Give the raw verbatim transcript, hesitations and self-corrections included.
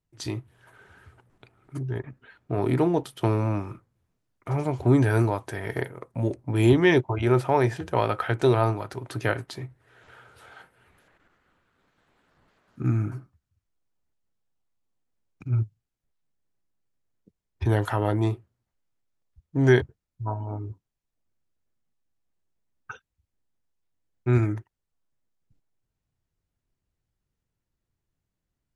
있지. 근데 뭐 이런 것도 좀 항상 고민되는 것 같아. 뭐 매일매일 거의 이런 상황이 있을 때마다 갈등을 하는 것 같아. 어떻게 할지. 음, 음, 그냥 가만히. 근데 어, 음,